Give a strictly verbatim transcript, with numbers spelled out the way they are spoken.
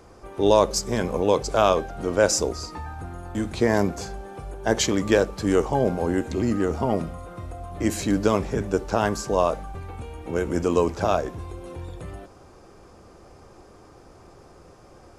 locks in or locks out the vessels. You can't actually get to your home or you leave your home if you don't hit the time slot with, with the low tide.